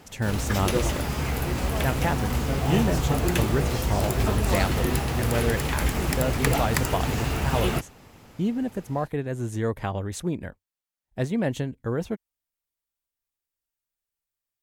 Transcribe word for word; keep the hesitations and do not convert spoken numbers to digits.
term synonymous with. Now, Catherine, you mentioned erythritol as an example, and whether it actually does provide the body with calories, even if it's marketed as a zero-calorie sweetener. As you mentioned, erythritol